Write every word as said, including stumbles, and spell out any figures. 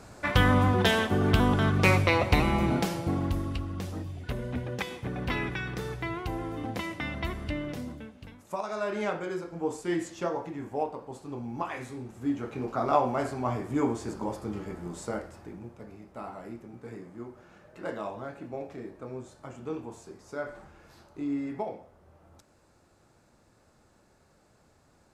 Fala galerinha, beleza com vocês? Thiago aqui de volta, postando mais um vídeo aqui no canal, mais uma review. Vocês gostam de review, certo? Tem muita guitarra aí, tem muita review. Que legal, né? Que bom que estamos ajudando vocês, certo? E, bom,